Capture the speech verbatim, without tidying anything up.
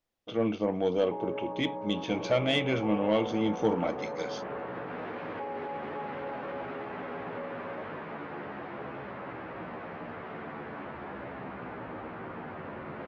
patrons del model prototip mitjançant eines manuals i informàtiques.